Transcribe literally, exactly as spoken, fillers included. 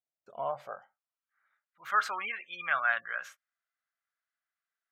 to offer? Well, first of all, we need an email address.